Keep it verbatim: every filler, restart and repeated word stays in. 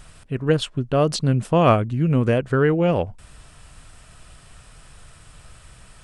It rests with Dodson and Fogg. You know that very well.